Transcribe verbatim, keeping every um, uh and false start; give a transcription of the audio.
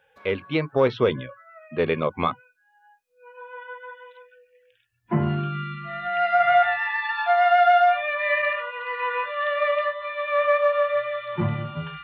El tiempo es sueño, de Lenormand.